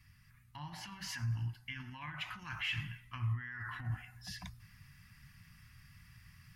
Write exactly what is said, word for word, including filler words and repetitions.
also assembled a large collection of rare coins.